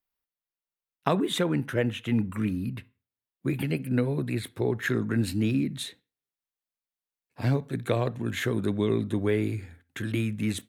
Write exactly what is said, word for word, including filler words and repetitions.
Are we so entrenched in greed we can ignore these poor children's needs? I hope that God will show the world the way to lead these